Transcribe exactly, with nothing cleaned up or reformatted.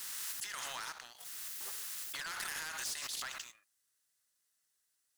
if you eat a whole apple, you're not going to have the same spike in